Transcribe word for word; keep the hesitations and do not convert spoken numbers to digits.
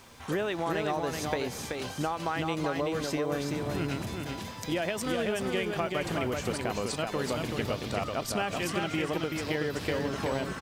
Really wanting really all wanting this space, all this space. Not minding not the lower the ceiling. ceiling. Mm-hmm. Mm-hmm. Yeah, he hasn't really yeah, been getting caught by too many Witch Twist combos. So not to worry about getting give up the top. Up smash is going to be a little bit scarier of a kill for him.